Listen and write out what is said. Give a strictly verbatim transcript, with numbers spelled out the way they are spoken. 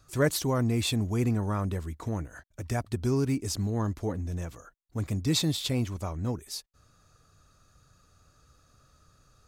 Threats to our nation waiting around every corner. Adaptability is more important than ever. When conditions change without notice,